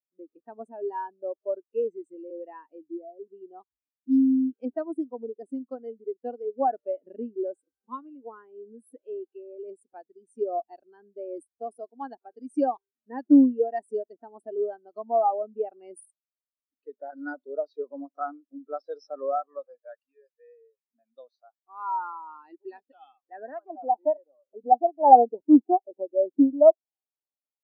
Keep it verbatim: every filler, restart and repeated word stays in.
de qué estamos hablando, por qué se celebra el Día del Vino. Y estamos en comunicación con el director de Huarpe Riglos Family Wines, eh, que él es Patricio Hernández Toso. ¿Cómo andas, Patricio? Natu y Horacio te estamos saludando. ¿Cómo va? Buen viernes. ¿Qué tal, Natu, Horacio? ¿Cómo están? Un placer saludarlos desde aquí, desde Mendoza. Ah, el placer. La verdad que el placer, el placer claramente es tuyo, eso hay que decirlo.